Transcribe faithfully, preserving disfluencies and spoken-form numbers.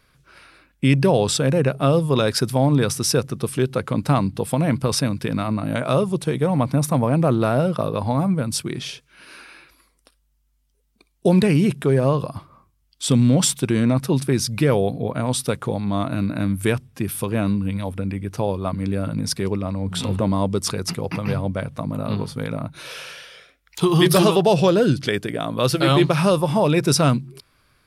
Idag så är det det överlägset vanligaste sättet att flytta kontanter från en person till en annan. Jag är övertygad om att nästan varenda lärare har använt Swish. Om det gick att göra så måste det ju naturligtvis gå och åstadkomma en, en vettig förändring av den digitala miljön i skolan och också mm. av de arbetsredskapen vi arbetar med där mm. och så vidare. Hur, hur vi behöver bara hålla ut lite grann. Alltså vi, ja. vi behöver ha lite så här